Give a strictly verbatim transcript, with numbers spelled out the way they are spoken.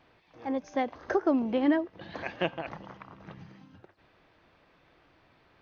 And it said, "Cook 'em, Dano."